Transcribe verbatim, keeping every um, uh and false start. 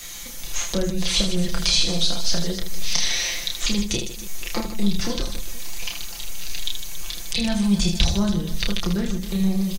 Ouais, ça me côté chiant ça, ça bug. Vous mettez une poudre. Et là vous mettez trois de, trois de cobble.